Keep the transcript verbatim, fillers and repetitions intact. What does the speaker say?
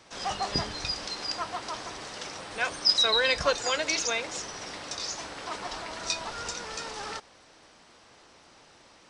Nope. So we're going to clip one of these wings.